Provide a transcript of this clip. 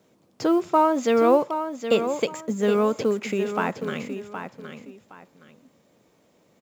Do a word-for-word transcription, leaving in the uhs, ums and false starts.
two four zero eight six zero two three five nine